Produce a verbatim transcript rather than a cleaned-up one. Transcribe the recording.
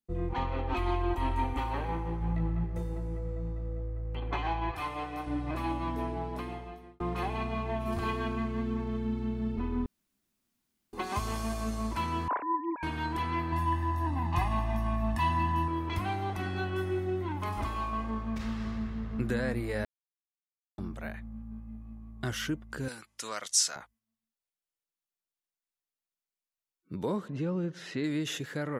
Дарья Амбра. Ошибка Творца. Бог делает все вещи хорошие.